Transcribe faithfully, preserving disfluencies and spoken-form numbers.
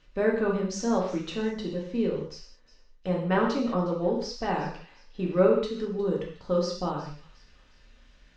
Ferko himself returned to the fields, and mounting on the wolf's back he rode to the wood close by.